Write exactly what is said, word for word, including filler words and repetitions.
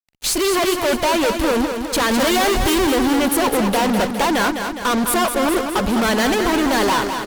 श्रीहरिकोटा येथून चांद्रयान तीन मोहिमेचं उड्डाण बघताना आमचा ऊर अभिमानाने भरून आला।